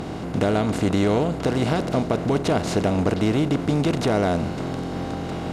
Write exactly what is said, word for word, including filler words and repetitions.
Dalam video, terlihat empat bocah sedang berdiri di pinggir jalan.